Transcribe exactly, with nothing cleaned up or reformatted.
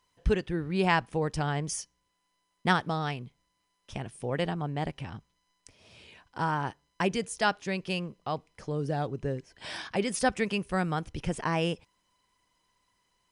put it through rehab four times. Not mine. Can't afford it. I'm on Medi-Cal. Uh, I did stop drinking. I'll close out with this. I did stop drinking for a month because I